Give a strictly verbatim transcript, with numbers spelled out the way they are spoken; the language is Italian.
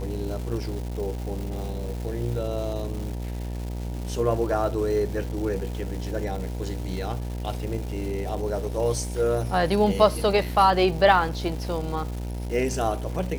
il prosciutto, con, con il um, solo avocado e verdure perché è vegetariano e così via, altrimenti avocado toast. Allora, tipo un e, posto che fa dei brunch, insomma. Esatto, a parte